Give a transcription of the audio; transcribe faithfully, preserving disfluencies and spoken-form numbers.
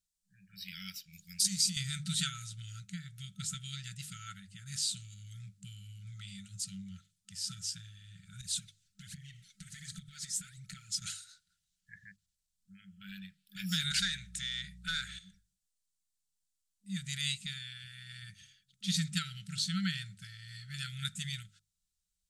entusiasmo. Sì, sì, entusiasmo, anche questa voglia di fare, che adesso è un po' meno, insomma, chissà se adesso preferisco quasi stare in casa. Va bene. Ebbene, senti, eh, io direi che ci sentiamo prossimamente, vediamo un attimino.